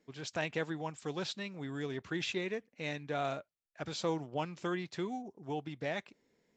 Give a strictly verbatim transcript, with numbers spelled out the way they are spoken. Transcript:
we'll just thank everyone for listening. We really appreciate it. And uh, episode one thirty-two will be back